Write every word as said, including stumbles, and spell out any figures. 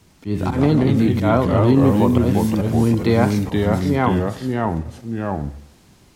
Bydd angen iddi gael yr un wybodaeth er mwyn deall yn iawn. Iawn, iawn.